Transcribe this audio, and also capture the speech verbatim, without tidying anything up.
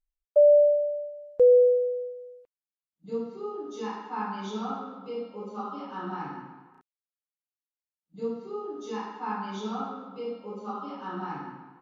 دکتر جعفرنژاد به اتاق عمل. دکتر جعفرنژاد به اتاق عمل.